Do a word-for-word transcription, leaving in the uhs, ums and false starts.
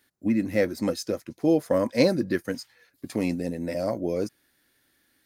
we didn't have as much stuff to pull from. And the difference between then and now was